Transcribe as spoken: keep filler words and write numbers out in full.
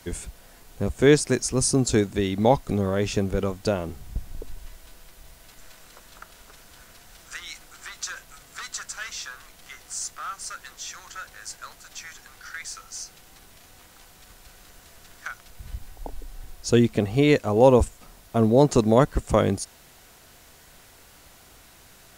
Now first let's listen to the mock narration that I've done. The vege vegetation gets sparser and shorter as altitude increases. Huh. So you can hear a lot of unwanted microphones.